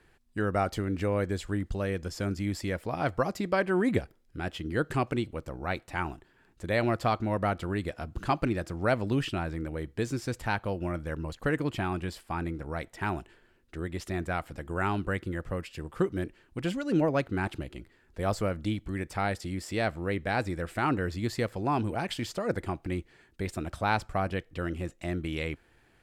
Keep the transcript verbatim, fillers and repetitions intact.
You're about to enjoy this replay of the Sons of U C F Live, brought to you by Doriga, matching your company with the right talent. Today, I want to talk more about Doriga, a company that's revolutionizing the way businesses tackle one of their most critical challenges, finding the right talent. Doriga stands out for the groundbreaking approach to recruitment, which is really more like matchmaking. They also have deep-rooted ties to U C F. Ray Bazzi, their founder, is a U C F alum who actually started the company based on a class project during his M B A.